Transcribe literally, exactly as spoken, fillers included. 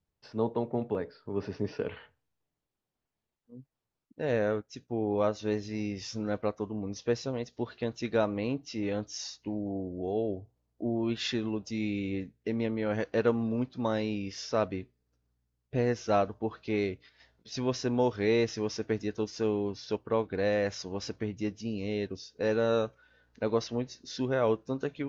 Isso não tão complexo, vou ser sincero. É, tipo, às vezes não é pra todo mundo, especialmente porque antigamente, antes do WoW, o estilo de M M O era muito mais, sabe, pesado, porque se você morresse, você perdia todo o seu, seu progresso, você perdia dinheiro, era um negócio muito surreal. Tanto é que